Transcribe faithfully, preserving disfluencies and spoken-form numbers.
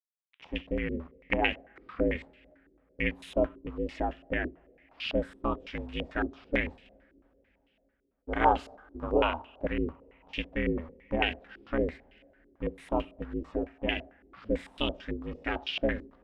четыре, пять, шесть, пятьсот пятьдесят пять, шестьсот шестьдесят шесть. Раз, два, три, четыре, пять, шесть, пятьсот пятьдесят пять, шестьсот шестьдесят шесть.